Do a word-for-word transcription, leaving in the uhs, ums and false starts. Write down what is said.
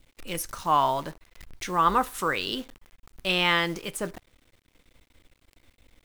is called Drama Free, and it's a